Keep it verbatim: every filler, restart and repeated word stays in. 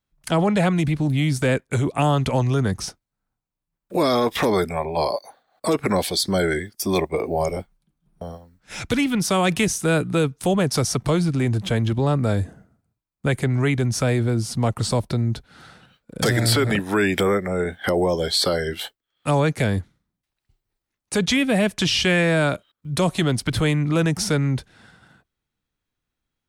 I wonder how many people use that who aren't on Linux. Well, probably not a lot. OpenOffice, maybe. It's a little bit wider. Um, but even so, I guess the, the formats are supposedly interchangeable, aren't they? They can read and save as Microsoft and... Uh, they can certainly read. I don't know how well they save. Oh, okay. So do you ever have to share documents between Linux and